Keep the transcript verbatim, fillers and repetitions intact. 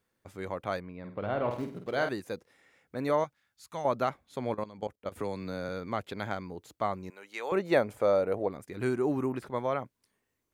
varför vi har tajmingen på det här avsnittet på det här viset. Men ja, skada som håller honom borta från matcherna här mot Spanien och Georgien för Haalands del. Hur orolig ska man vara?